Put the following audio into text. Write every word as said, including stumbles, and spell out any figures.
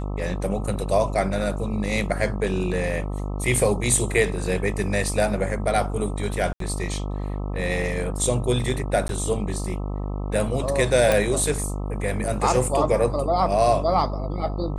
يعني انت ممكن تتوقع ان انا اكون ايه بحب الفيفا وبيس وكده زي بقيه الناس. لا، انا بحب العب كول اوف ديوتي على البلاي ستيشن. آه، خصوصا كول اوف ديوتي بتاعت الزومبيز دي، ده مود اه كده تحفه. يوسف. جميل، انت عارفه شفته عارفه انا جربته؟ بلعب انا اه. بلعب انا بلعب كول